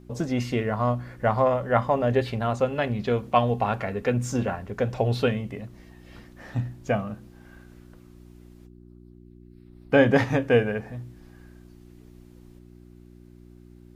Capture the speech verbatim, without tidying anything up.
自己写，然后然后然后呢就请他说，那你就帮我把它改得更自然，就更通顺一点，这样。对对对对对。